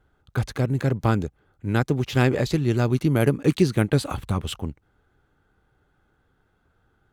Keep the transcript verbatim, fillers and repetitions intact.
کتھٕ کرنہِ کر بنٛد نتہٕ وُچھناوِ اسہِ لیلاوتی میڈم أکس گنٹس آفتابس کُن۔